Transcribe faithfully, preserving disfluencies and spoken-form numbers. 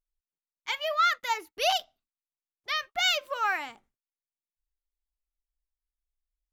If you want this beat, then pay for it!